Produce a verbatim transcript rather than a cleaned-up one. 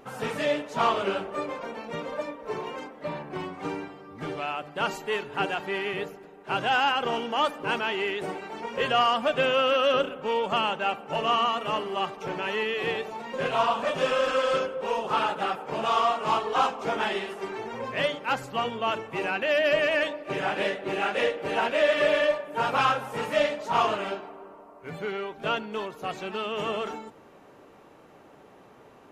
Sizi çağırın. Müqəddəsdir hədəfiz, hədər olmaz əməyiz. İlahidir bu hədəf, olar Allah köməyiz. İlahidir bu hədəf, olar Allah köməyiz. Ey əslanlar irəli, irəli, irəli, irəli, zəfər sizi çağırır. Üfüqdən nur saçılır.